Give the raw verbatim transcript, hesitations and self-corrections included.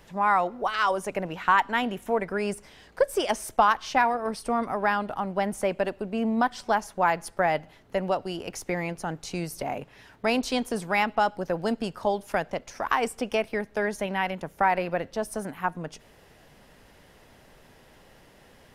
Tomorrow, wow, is it going to be hot? ninety-four degrees. Could see a spot shower or storm around on Wednesday, but it would be much less widespread than what we experience on Tuesday. Rain chances ramp up with a wimpy cold front that tries to get here Thursday night into Friday, but it just doesn't have much